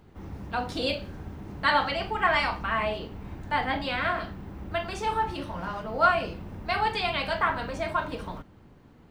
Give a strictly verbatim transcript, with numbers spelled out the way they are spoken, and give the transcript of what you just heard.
เราคิดแต่เราไม่ได้พูดอะไรออกไปแต่ตอนเนี้ยมันไม่ใช่ความผิดของเรานะเว้ยไม่ว่าจะยังไงก็ตามมันไม่ใช่ความผิดของ